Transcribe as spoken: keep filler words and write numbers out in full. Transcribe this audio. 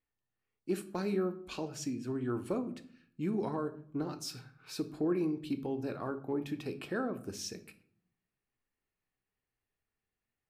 If by your policies or your vote, you are not su- supporting people that are going to take care of the sick,